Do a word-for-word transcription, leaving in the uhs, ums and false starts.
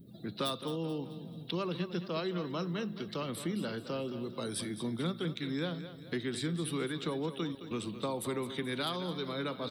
Estaba todo, toda la gente estaba ahí normalmente, estaba en fila, estaba con gran tranquilidad, ejerciendo su derecho a voto, y los resultados fueron generados de manera pacífica.